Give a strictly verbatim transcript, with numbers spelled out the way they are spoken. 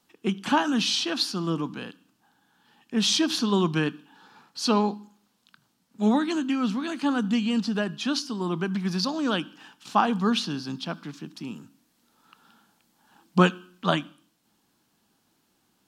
it kind of shifts a little bit. It shifts a little bit. So what we're going to do is we're going to kind of dig into that just a little bit because there's only like five verses in chapter fifteen. But like